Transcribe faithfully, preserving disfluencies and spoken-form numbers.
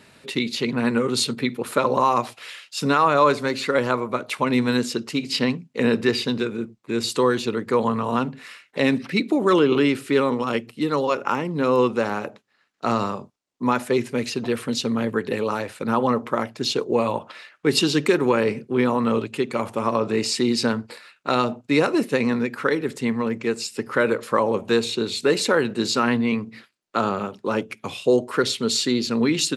teaching, and I noticed some people fell off. So now I always make sure I have about twenty minutes of teaching in addition to the, the stories that are going on. And people really leave feeling like, you know what, I know that uh, my faith makes a difference in my everyday life, and I want to practice it well, which is a good way, we all know, to kick off the holiday season. Uh, the other thing, and the creative team really gets the credit for all of this, is they started designing uh, like a whole Christmas season. We used to